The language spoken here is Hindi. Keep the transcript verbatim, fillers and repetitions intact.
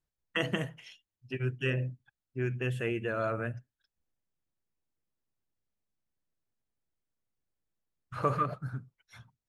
जूते। जूते सही जवाब है।